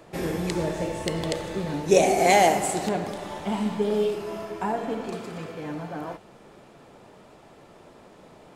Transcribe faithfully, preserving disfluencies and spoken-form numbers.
You guys extended, you know. Yes. The term. And they are thinking to make them about